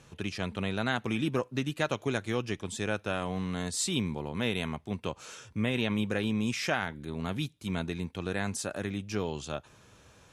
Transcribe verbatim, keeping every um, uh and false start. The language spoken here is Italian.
Autrice Antonella Napoli, libro dedicato a quella che oggi è considerata un simbolo, Meriam, appunto Meriam Ibrahim Ishag, una vittima dell'intolleranza religiosa.